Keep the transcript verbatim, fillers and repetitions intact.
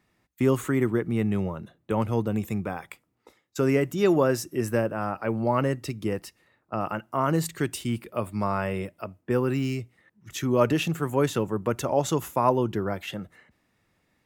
feel free to rip me a new one. Don't hold anything back. So the idea was is that uh, I wanted to get uh, an honest critique of my ability to audition for voiceover, but to also follow direction.